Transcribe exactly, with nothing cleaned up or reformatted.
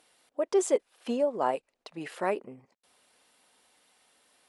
What does it feel like to be frightened?